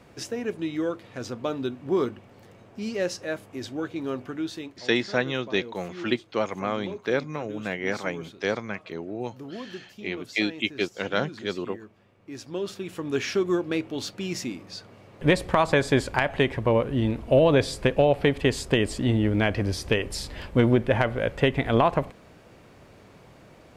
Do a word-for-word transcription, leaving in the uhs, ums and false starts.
Seis años de conflicto armado interno, una guerra interna que hubo eh, que, y que, ¿verdad? que duró. This process is applicable in all the sta- all fifty states in the United States. We would have uh, taken a lot of